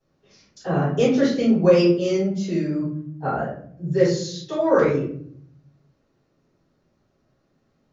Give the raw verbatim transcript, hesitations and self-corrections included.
uh, interesting way into uh, this story